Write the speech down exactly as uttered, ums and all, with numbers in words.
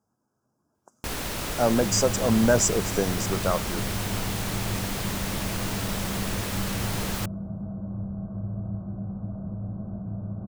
I'll make such a mess of things without you.